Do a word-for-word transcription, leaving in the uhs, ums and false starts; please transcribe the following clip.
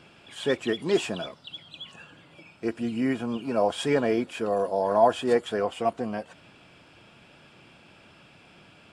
set your ignition up. If you're using, you know, a C N H or, or an R C X L, something that